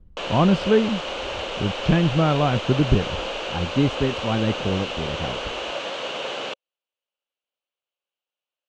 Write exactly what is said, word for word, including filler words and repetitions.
Honestly, it's changed my life for the better. I guess that's why they call it BetterHelp.